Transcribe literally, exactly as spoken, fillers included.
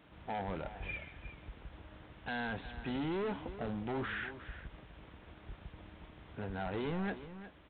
on relâche. Inspire, on bouche la narine.